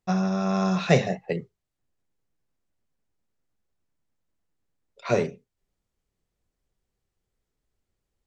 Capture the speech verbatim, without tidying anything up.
ああ、はいはいはい。はい。